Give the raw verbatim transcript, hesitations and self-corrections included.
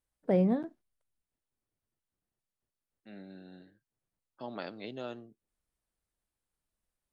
Tiện á. Ừm, không, mà em nghĩ nên